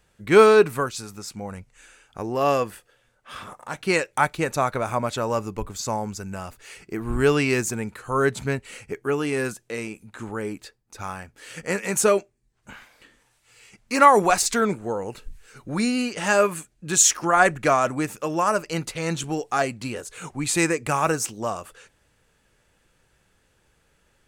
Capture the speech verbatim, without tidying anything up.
Good verses this morning. I love, I can't, I can't talk about how much I love the book of Psalms enough. It really is an encouragement. It really is a great time. And, and so in our Western world, we have described God with a lot of intangible ideas. We say that God is love.